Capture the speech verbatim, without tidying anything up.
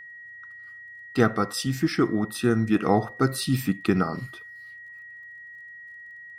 Der Pazifische Ozean wird auch Pazifik genannt.